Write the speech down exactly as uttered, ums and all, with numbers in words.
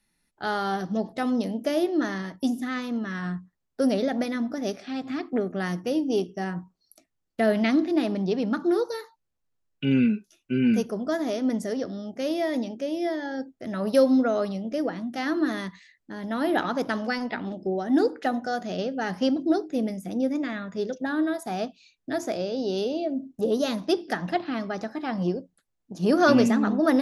Ờ, một trong những cái mà insight mà tôi nghĩ là bên ông có thể khai thác được là cái việc à, trời nắng thế này mình dễ bị mất nước á, ừ, ừ, thì cũng có thể mình sử dụng cái ờ, những cái ờ, nội dung rồi những cái quảng cáo mà à, nói rõ về tầm quan trọng của nước trong cơ thể, và khi mất nước thì mình sẽ như thế nào, thì lúc đó nó sẽ nó sẽ dễ dễ dàng tiếp cận khách hàng và cho khách hàng hiểu hiểu hơn về sản phẩm của ừ, mình á.